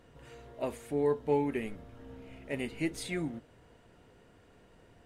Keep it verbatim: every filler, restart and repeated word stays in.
of foreboding, and it hits you